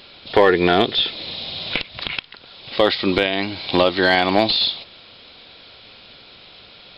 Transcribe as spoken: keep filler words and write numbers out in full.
Parting notes. First one being, love your animals.